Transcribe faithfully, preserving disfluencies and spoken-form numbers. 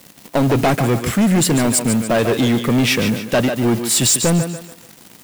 on the back of a previous announcement by the E U Commission that it would suspend